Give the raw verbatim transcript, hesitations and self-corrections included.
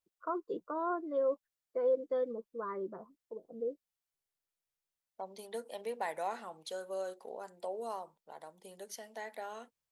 Con chỉ có nêu cho em tên một vài bài hát của bạn đi. Đông Thiên Đức, em biết bài Đóa Hồng Chơi Vơi của anh Tú không? Là Đông Thiên Đức sáng tác đó.